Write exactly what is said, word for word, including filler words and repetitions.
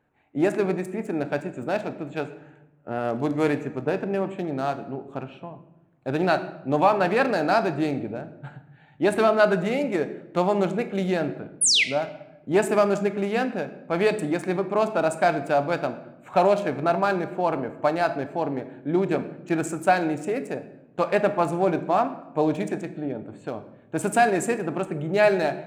Если вы действительно хотите, знаешь, вот кто-то сейчас э, будет говорить, типа, да это мне вообще не надо. Ну, хорошо, это не надо. Но вам, наверное, надо деньги, да? Если вам надо деньги, то вам нужны клиенты, да? Если вам нужны клиенты, поверьте, если вы просто расскажете об этом в хорошей, в нормальной форме, в понятной форме людям через социальные сети, то это позволит вам получить этих клиентов. Все. То есть социальные сети — это просто гениальная